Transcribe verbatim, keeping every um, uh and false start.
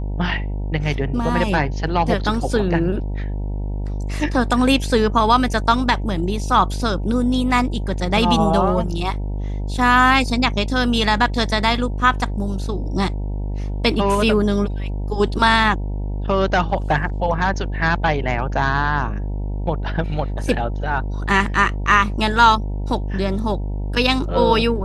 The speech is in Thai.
ไม่ยังไงเดือนนี้ก็ไม่ไม่ได้ไปฉันรอเธอหกจุต้องซื้อดหกแล้วกันเธอต้องรีบซื้อเพราะว่ามันจะต้องแบบเหมือนมีสอบเสิร์ฟนู่นนี่นั่นอีกก็จะได้หรอบินโดรนเงี้ยใช่ฉันอยากให้เธอมีแล้วแบบเธอจะได้รูปภาพจากมุมสูงอ่ะเป็นเออีกฟิอแต่ลหนึ่งเลยกู๊ดมากเธอแต่หกแต่โปรห้าจุดห้าไปแล้วจ้าหมดหมดไปสิบแล้วจ้าอ่ะอ่ะอ่ะงั้นรอหกเดือนหกก็ยังเออ โออยู่